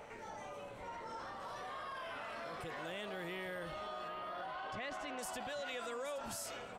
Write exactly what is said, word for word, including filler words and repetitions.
Look at Lander here, testing the stability of the ropes.